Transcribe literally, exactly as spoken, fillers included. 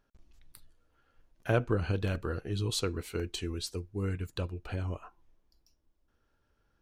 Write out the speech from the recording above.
Abrahadabra is also referred to as the "word of double power".